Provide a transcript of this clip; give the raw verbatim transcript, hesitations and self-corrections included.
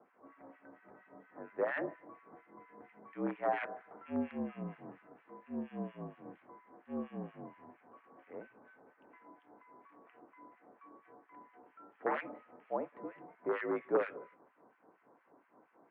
And then, do we have mm, mm, mm, okay? Point, point to it. Very good.